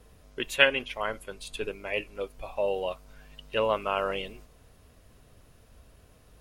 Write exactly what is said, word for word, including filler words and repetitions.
Returning triumphant to the Maiden of Pohjola, Ilmarinen.